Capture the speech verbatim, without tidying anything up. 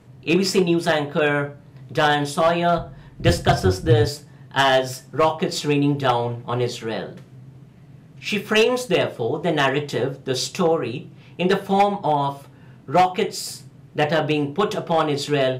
A B C News anchor Diane Sawyer discusses this as rockets raining down on Israel. She frames, therefore, the narrative, the story, in the form of rockets that are being put upon Israel